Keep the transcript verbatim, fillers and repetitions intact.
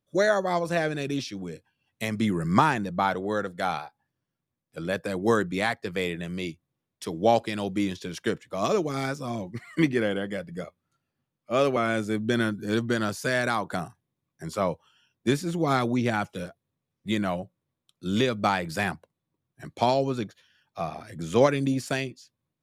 wherever I was having that issue with, and be reminded by the word of God to let that word be activated in me to walk in obedience to the scripture. Because otherwise, oh, let me get out of there. I got to go. Otherwise, it's been a it's been a sad outcome. And so this is why we have to, you know, live by example. And Paul was ex- uh, exhorting these saints